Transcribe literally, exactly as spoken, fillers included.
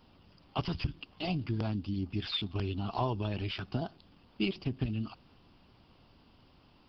Atatürk en güvendiği bir subayına, Albay Reşat'a bir tepenin